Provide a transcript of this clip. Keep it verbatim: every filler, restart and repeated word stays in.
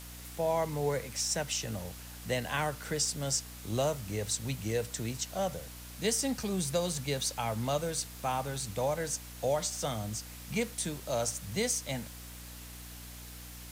far more exceptional than our Christmas love gifts we give to each other. This includes those gifts our mothers, fathers, daughters, or sons give to us this and